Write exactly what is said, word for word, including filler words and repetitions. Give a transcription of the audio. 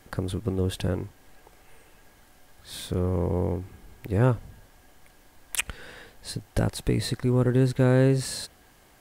comes with Windows ten. So yeah, so that's basically what it is, guys.